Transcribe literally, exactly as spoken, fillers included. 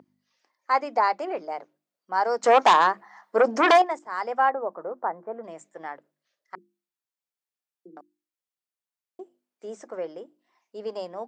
అది దాటి వెళ్ళారు. మరో చోట వృద్ధుడైన సాలెవాడు ఒకడు పంచెలు నేస్తున్నాడు. తీసుకువెళ్ళి, ఇవి నేను